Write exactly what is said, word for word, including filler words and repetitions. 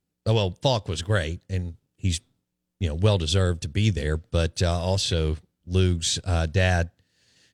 oh, well, Falk was great, and he's, you know, well-deserved to be there, but uh, also Luke's uh, dad